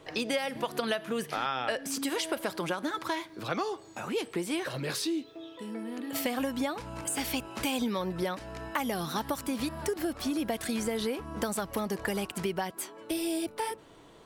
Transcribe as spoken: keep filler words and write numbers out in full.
Idéal pour tondre la pelouse. Ah. Euh, si tu veux, je peux faire ton jardin après. Vraiment? Ah oui, avec plaisir. Oh, merci. Faire le bien, ça fait tellement de bien. Alors, rapportez vite toutes vos piles et batteries usagées dans un point de collecte Bébat. Bébat.